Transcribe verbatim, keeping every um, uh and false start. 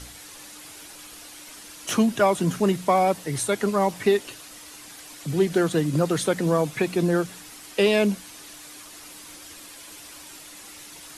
two thousand twenty-five, a second round pick. I believe there's another second round pick in there. And